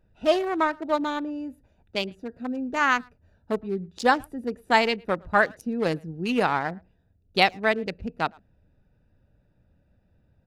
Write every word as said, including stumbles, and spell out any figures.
Hey, Remarkable Mommies. Thanks for coming back. Hope you're just as excited for part two as we are. Get ready to pick up